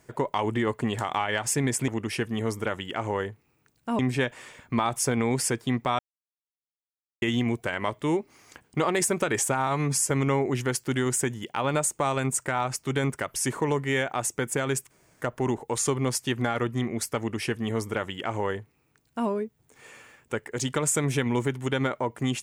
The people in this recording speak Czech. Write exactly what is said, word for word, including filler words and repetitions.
jako audiokniha a já si myslím u duševního zdraví. Ahoj. Ahoj. Tím, že má cenu se tím pádem jejímu tématu. No a nejsem tady sám, se mnou už ve studiu sedí Alena Spálenská, studentka psychologie a specialistka poruch osobnosti v Národním ústavu duševního zdraví. Ahoj. Ahoj. Tak říkal jsem, že mluvit budeme o knížce